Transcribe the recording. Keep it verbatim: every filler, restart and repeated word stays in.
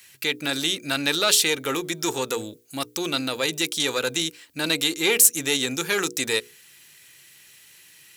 ಮಾರ್ಕೆಟ್ನಲ್ಲಿ ನನ್ನೆಲ್ಲ ಷೇರ್ಗಳು ಬಿದ್ದು ಹೋದವು ಮತ್ತು ನನ್ನ ವೈದ್ಯಕೀಯ ವರದಿ ನನಗೆ ಏಡ್ಸ್ ಇದೆ ಎಂದು ಹೇಳುತ್ತಿದೆ.